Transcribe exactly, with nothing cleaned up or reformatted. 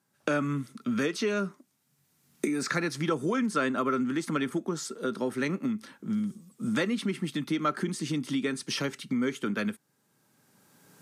Ähm, welche, es kann jetzt wiederholend sein, aber dann will ich nochmal den Fokus äh, drauf lenken. Wenn ich mich mit dem Thema künstliche Intelligenz beschäftigen möchte und deine